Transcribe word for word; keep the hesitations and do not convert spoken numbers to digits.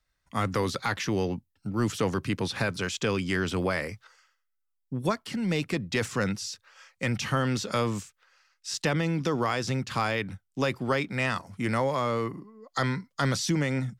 Uh, those actual roofs over people's heads are still years away. What can make a difference in terms of stemming the rising tide, like right now? You know, uh, I'm I'm assuming